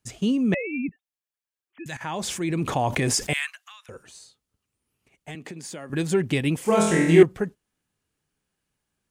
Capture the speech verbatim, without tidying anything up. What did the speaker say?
he made to the House Freedom Caucus and others. And conservatives are getting frustrated. You're